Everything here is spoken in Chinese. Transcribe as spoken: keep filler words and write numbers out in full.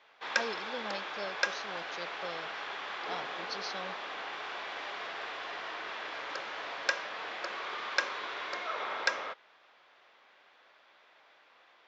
还有另外一个就是我觉得，呃，独自生